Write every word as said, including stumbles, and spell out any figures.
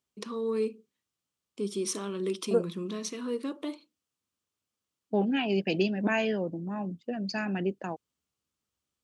Thôi, thì chỉ sợ là lịch trình của chúng ta sẽ hơi gấp đấy. bốn ngày thì phải đi máy bay rồi, đúng không? Chứ làm sao mà đi tàu.